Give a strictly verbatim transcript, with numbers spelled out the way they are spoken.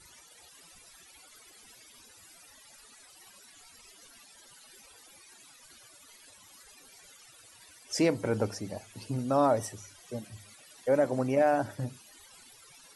Siempre tóxica, no a veces, siempre. Es una comunidad,